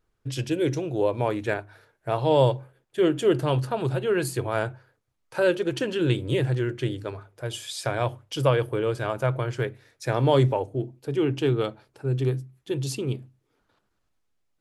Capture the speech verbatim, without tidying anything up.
只针对中国贸易战，然后就是就是汤姆，汤姆他就是喜欢他的这个政治理念，他就是这一个嘛，他想要制造业回流，想要加关税，想要贸易保护，他就是这个他的这个政治信念。